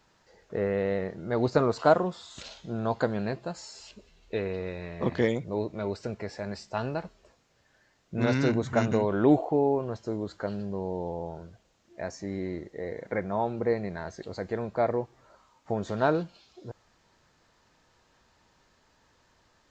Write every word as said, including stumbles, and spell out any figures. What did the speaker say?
Eh, me gustan los carros, no camionetas. Eh, Ok. me, me gustan que sean estándar. No estoy Mm, buscando ujú. lujo, no estoy buscando así eh, renombre ni nada así. O sea, quiero un carro funcional,